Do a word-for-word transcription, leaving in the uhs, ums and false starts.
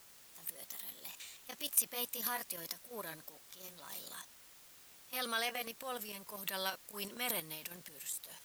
vyötärölle, ja Pitsi peitti hartioita kuurankukkien lailla. Helma leveni polvien kohdalla kuin merenneidon pyrstö.